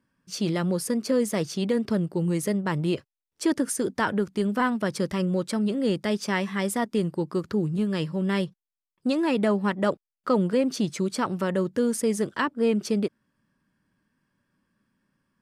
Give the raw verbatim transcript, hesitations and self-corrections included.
chỉ là một sân chơi giải trí đơn thuần của người dân bản địa, chưa thực sự tạo được tiếng vang và trở thành một trong những nghề tay trái hái ra tiền của cược thủ như ngày hôm nay. Những ngày đầu hoạt động, cổng game chỉ chú trọng vào đầu tư xây dựng app game trên điện